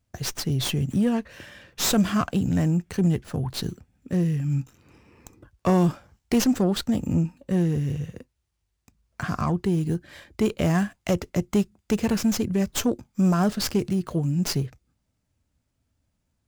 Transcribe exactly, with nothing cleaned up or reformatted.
rejst til Syrien, Irak, som har en eller anden kriminel fortid. Øh, og det, som forskningen øh, har afdækket, det er, at, at det, det kan der sådan set være to meget forskellige grunde til.